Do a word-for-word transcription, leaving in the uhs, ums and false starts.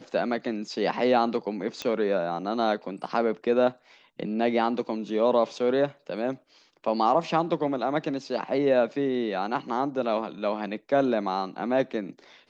في اماكن سياحيه عندكم ايه في سوريا؟ يعني انا كنت حابب كده ان اجي عندكم زياره في سوريا، تمام. فما اعرفش عندكم الاماكن السياحيه في، يعني احنا عندنا لو لو هنتكلم عن اماكن